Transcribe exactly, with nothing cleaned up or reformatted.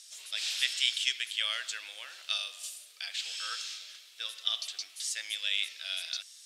like fifty cubic yards or more of actual earth built up to simulate uh,